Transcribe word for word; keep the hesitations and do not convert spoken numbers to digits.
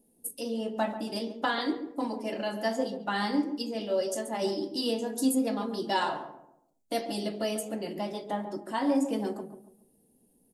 eh, partir el pan, como que rasgas el pan y se lo echas ahí, y eso aquí se llama migao. También le puedes poner galletas ducales, que son como